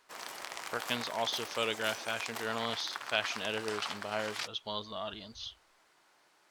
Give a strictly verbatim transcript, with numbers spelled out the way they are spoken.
Perkins also photographed fashion journalists, fashion editors, and buyers, as well as the audience.